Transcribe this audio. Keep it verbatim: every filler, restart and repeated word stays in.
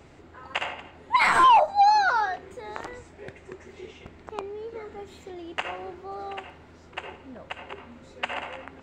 What? Can we have a sleepover? No.